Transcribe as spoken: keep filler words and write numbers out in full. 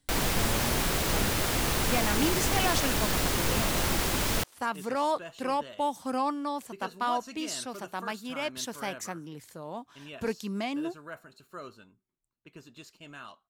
Για να μην τις χαλάσω λοιπόν τα χαρτιά, θα βρω τρόπο, χρόνο, θα τα πάω πίσω, θα τα μαγειρέψω, θα εξαντληθώ, προκειμένου